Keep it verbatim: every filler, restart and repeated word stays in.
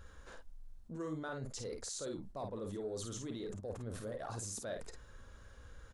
romantic soap bubble of yours was really at the bottom of it, I suspect.